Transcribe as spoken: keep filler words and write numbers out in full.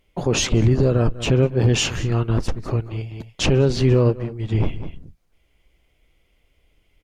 خوشگلی دارم، چرا بهش خیانت میکنی؟ چرا زیر آبی میری؟